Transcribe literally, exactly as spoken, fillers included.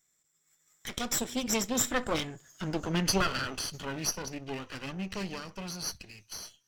Aquest sufix és d'ús freqüent en documents legals, revistes d'índole acadèmica i altres escrits.